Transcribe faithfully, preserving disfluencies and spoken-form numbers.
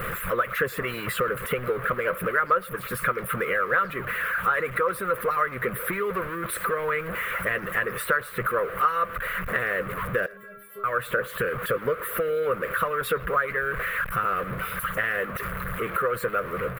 electricity sort of tingle coming up from the ground. Most of it's just coming from the air around you. Uh, and it goes in the flower, and you can feel the roots growing, and, and it starts to grow up, and the flower starts to, to look full, and the colors are brighter, um, and it grows another little